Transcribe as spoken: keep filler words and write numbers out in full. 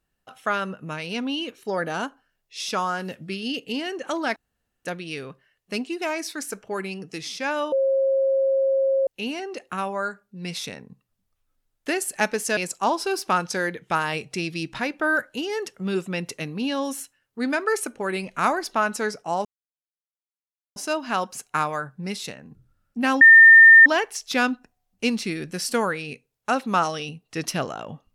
From Miami, Florida, Sean B. and Alexa W. Thank you guys for supporting the show and our mission. This episode is also sponsored by Davy Piper and Movement and Meals. Remember, supporting our sponsors also helps our mission. Now, let's jump into the story of Molly Dattilo.